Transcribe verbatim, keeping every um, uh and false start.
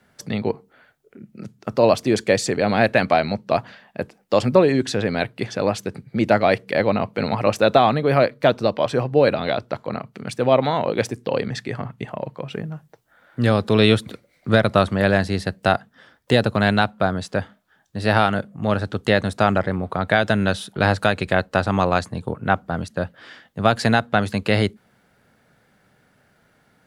niin kuin tuollaista use casea viemään eteenpäin, mutta tuossa nyt oli yksi esimerkki sellaista, että mitä kaikkea koneoppiminen mahdollista. Ja tämä on niin kuin ihan käyttötapaus, johon voidaan käyttää koneoppimista ja varmaan oikeasti toimisikin ihan, ihan ok siinä. Joo, tuli just vertaus mieleen siis, että tietokoneen näppäimistö, niin sehän on muodostettu tietyn standardin mukaan. Käytännössä lähes kaikki käyttää samanlaista niin kuin näppäimistöä. Niin vaikka se näppäimistön kehittää,